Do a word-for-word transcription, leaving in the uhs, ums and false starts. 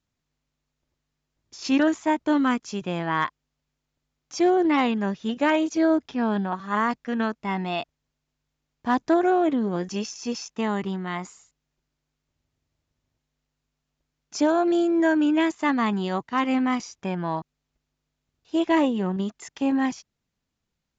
城里町では、町内の被害状況の把握のため、パトロールを実施しております。町民の皆様におかれましても、被害を見つけまし